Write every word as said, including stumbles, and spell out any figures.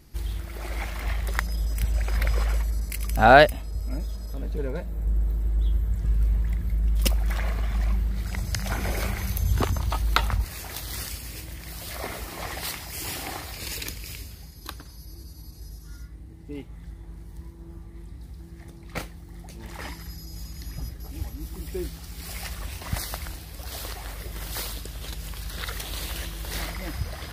Đấy. Đấy, con này chưa được đấy. Gì?